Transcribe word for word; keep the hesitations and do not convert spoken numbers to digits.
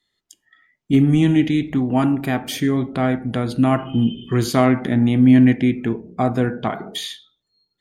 Immunity to one capsule type does not result in immunity to other types.